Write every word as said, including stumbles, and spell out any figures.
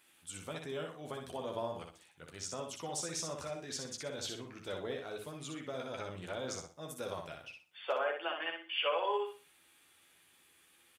Du vingt et un au vingt-trois novembre, le président du Conseil central des syndicats nationaux de l'Outaouais, Alfonso Ibarra Ramirez, en dit davantage. Ça va être la même chose